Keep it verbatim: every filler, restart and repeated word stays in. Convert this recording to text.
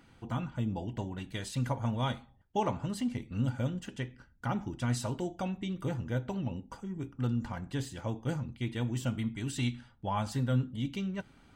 但係冇道理嘅升級向歪。布林肯星期五響出席柬埔寨首都金邊舉行嘅東盟區域論壇嘅時候舉行記者會上邊表示，華盛頓已經一